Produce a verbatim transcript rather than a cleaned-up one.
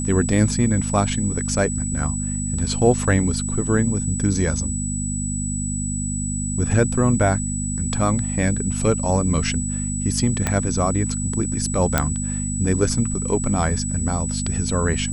They were dancing and flashing with excitement now, and his whole frame was quivering with enthusiasm. With head thrown back, and tongue, hand, and foot all in motion, he seemed to have his audience completely spellbound, and they listened with open eyes and mouths to his oration.